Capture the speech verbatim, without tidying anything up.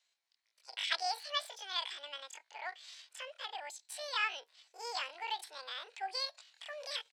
닭의 생활 수준을 가늠하는 척도로 천팔백오십칠 년 이 연구를 진행한 독일 통계학